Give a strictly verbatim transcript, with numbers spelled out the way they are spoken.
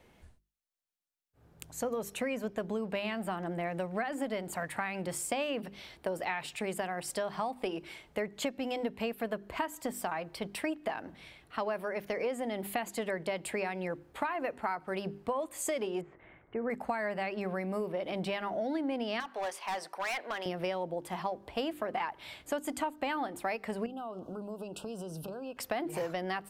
So those trees with the blue bands on them there, the residents are trying to save those ash trees that are still healthy. They're chipping in to pay for the pesticide to treat them. However, if there is an infested or dead tree on your private property, both cities do require that you remove it. And Jana, only Minneapolis has grant money available to help pay for that. So it's a tough balance, right? Because we know removing trees is very expensive, yeah. and that's